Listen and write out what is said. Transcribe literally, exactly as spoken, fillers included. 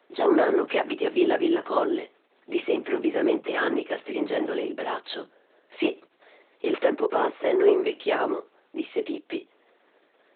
Già un anno che abiti a Villa Villa Colle, disse improvvisamente Annika stringendole il braccio. Sì, il tempo passa e noi invecchiamo, disse Pippi.